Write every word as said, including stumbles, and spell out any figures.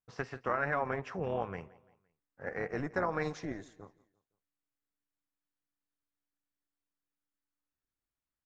você se torna realmente um homem. É, é- é literalmente isso.